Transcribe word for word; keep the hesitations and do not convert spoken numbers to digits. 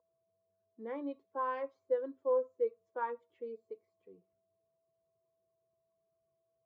nine eight five, seven four six, five three six three.